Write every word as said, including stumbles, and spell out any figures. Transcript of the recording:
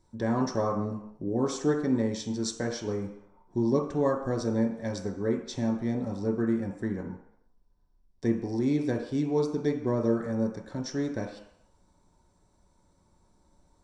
downtrodden, war-stricken nations especially, who look to our president as the great champion of liberty and freedom. They believe that he was the big brother and that the country that he